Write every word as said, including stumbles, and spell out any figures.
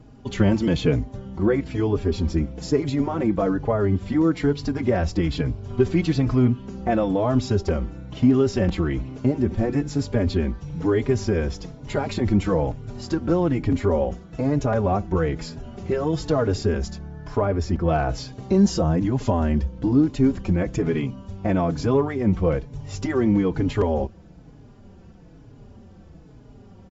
Transmission. Great fuel efficiency saves you money by requiring fewer trips to the gas station. The features include an alarm system, keyless entry, independent suspension, brake assist, traction control, stability control, anti-lock brakes, hill start assist, privacy glass. Inside you'll find Bluetooth connectivity, an auxiliary input, steering wheel control,